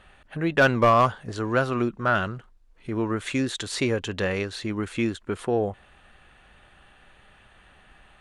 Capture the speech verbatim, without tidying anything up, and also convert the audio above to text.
Henry Dunbar is a resolute man. He will refuse to see her today as he refused before.